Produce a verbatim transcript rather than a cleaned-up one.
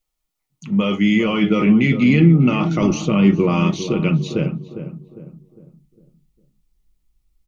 Mae fi oedd yr unig un na chawsai flas y ganser.